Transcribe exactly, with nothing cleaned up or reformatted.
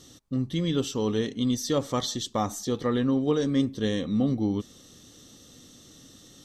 Un timido sole iniziò a farsi spazio tra le nuvole mentre Mongoose